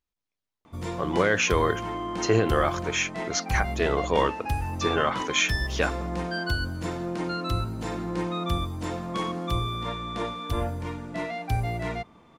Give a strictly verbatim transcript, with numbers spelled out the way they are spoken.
An muir seoir Tithinarachtas gus captain an chorda Tithinarachtas cheap.